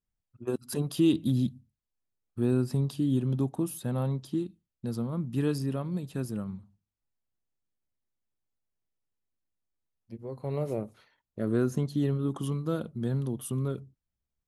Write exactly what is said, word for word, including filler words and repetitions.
Vedat'ınki iyi- Vedat'ınki yirmi dokuz, Sena'nınki ne zaman? Bir Haziran mı, iki Haziran mı? Bir bak ona da. Ya Vedat'ınki yirmi dokuzunda, benim de otuzunda